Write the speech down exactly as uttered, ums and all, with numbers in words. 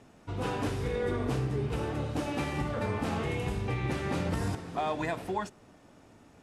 Uh, we have four.